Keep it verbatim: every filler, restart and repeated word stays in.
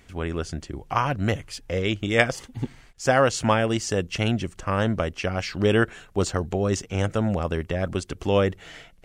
What he listened to. Odd mix, eh? He asked. Sarah Smiley said Change of Time by Josh Ritter was her boys' anthem while their dad was deployed.